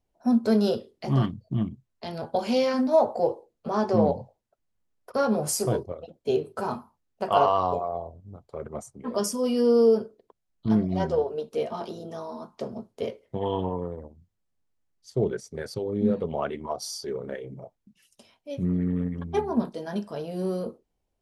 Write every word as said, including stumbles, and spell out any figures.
本当に、あの、うん、うん、あの、お部屋のこううん。窓がもうすはい、はい。ぐっていうか、だから、ああ、なんかありますね。なんかそういうあのうん、うん。宿を見て、あ、いいなって思って。うん。そうですね。そういううん。宿もありますよね、今。え、うーん。建物って何か言う